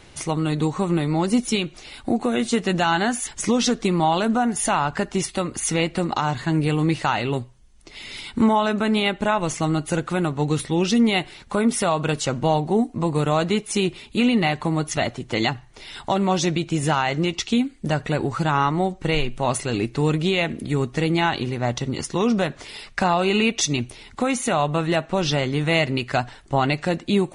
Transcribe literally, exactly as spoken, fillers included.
slovnoj duhovnoj muzici, u kojoj ćete danas slušati moleban sa akatistom Svetom Arhangelu Mihajlu. Moleban je pravoslavno crkveno bogosluženje kojim se obraća Bogu, Bogorodici ili nekom od svetitelja. On može biti zajednički, dakle u hramu, pre i posle liturgije, jutrenja ili večernje službe, kao i lični, koji se obavlja po želji vernika, ponekad i u